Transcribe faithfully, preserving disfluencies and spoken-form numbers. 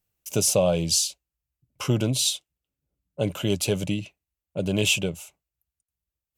synthesize prudence and creativity and initiative